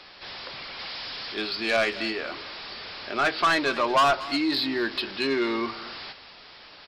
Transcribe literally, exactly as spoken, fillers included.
is the idea. And I find it a lot easier to do